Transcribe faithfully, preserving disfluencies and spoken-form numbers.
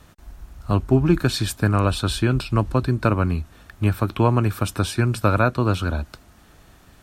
El públic assistent a les sessions no pot intervenir, ni efectuar manifestacions de grat o desgrat.